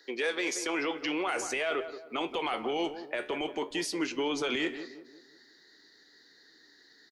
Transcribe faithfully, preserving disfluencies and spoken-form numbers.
Quem deve vencer um jogo de um a zero, não tomar gol, é, tomou pouquíssimos gols ali.